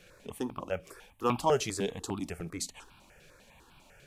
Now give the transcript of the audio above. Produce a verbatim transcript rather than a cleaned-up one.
think about there. But ontology is a, a totally different beast.